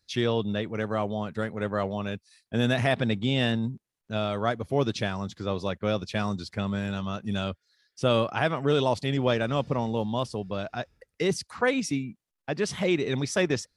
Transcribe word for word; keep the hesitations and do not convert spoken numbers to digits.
chilled and ate whatever I want, drank whatever I wanted. And then that happened again uh, right before the challenge, because I was like, well, the challenge is coming. I'm, uh, you know, so I haven't really lost any weight. I know I put on a little muscle, but I, it's crazy. I just hate it. And we say this